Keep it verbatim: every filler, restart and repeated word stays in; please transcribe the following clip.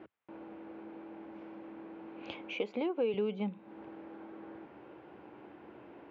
счастливые люди